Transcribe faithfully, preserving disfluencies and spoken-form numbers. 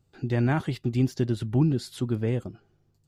der Nachrichtendienste des Bundes zu gewähren.